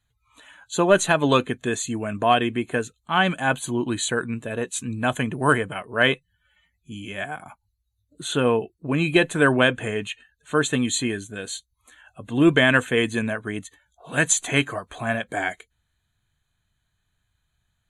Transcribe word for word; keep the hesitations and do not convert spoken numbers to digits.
So let's have a look at this U N body, because I'm absolutely certain that it's nothing to worry about, right? Yeah. So when you get to their webpage, the first thing you see is this. A blue banner fades in that reads, "Let's take our planet back."